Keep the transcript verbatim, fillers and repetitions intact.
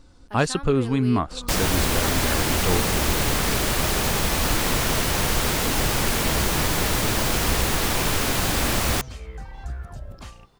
I suppose we must, said Miss Berry thoughtfully.